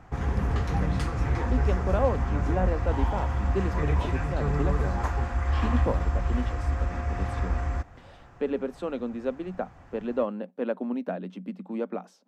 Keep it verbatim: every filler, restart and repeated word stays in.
E che ancora oggi la realtà dei fatti, delle esperienze personali della cronaca ci ricorda che necessitano di protezione. Per le persone con disabilità, per le donne, per la comunità L G B T Q I A plus.